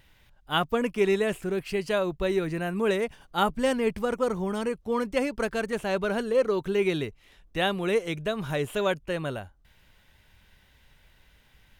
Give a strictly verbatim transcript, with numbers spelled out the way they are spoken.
आपण केलेल्या सुरक्षेच्या उपाययोजनांमुळे आपल्या नेटवर्कवर होणारे कोणत्याही प्रकारचे सायबर हल्ले रोखले गेले, त्यामुळे एकदम हायसं वाटतंय मला.